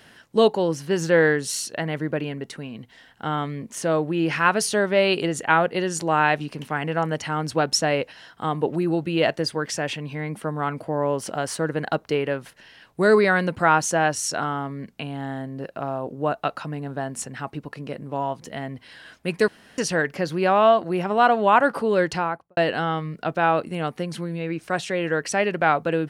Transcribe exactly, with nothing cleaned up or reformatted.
locals, visitors, and everybody in between. Um, so we have a survey. It is out. It is live. You can find it on the town's website. Um, but we will be at this work session hearing from Ron Quarles, uh, sort of an update of where we are in the process, um, and uh, what upcoming events and how people can get involved and make their voices heard. Because we all we have a lot of water cooler talk, but um, about you know things we may be frustrated or excited about. But it would